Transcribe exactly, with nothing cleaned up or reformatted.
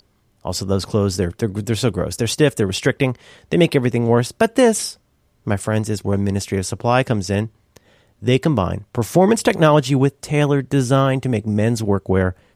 Also, those clothes, they're, they're, they're so gross. They're stiff, they're restricting, they make everything worse. But this, my friends, is where Ministry of Supply comes in. They combine performance technology with tailored design to make men's workwear